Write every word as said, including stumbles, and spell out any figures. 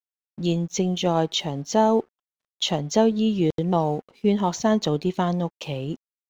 現正在長洲長洲醫院路勸學生早啲返屋企